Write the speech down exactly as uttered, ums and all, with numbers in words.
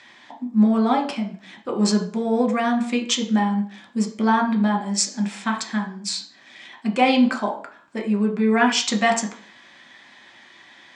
more like him, but was a bald, round-featured man with bland manners and fat hands, a gamecock that you would be rash to bet upon.